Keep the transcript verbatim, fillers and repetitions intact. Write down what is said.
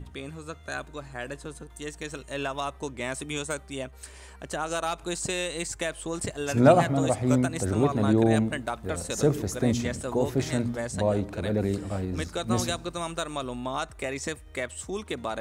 Pen हो सकता है, आपको हेडेक हो सकती है, इसके अलावा आपको गैस भी हो सकती है। अच्छा, अगर आपको इससे इस कैप्सूल से एलर्जी है तो इसको कतई इस्तेमाल ना करें, अपने डॉक्टर से रब्ता करें, जैसे वो कहें वैसा ही करें। उम्मीद करता हूँ कि आपको तमाम तर मालूमात कैरिसेप कैप्सूल के बारे